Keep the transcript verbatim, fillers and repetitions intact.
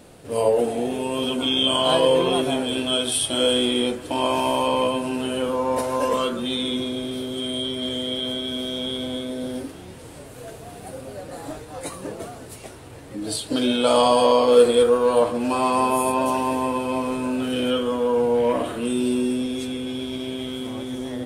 أعوذ بالله من الشيطان الرجيم بسم الله الرحمن